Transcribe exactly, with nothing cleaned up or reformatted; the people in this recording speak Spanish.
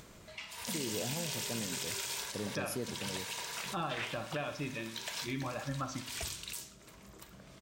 Sí, ajá, exactamente. treinta y siete, claro. Como yo. Ah, ahí está, claro, sí, ten, vivimos las mismas.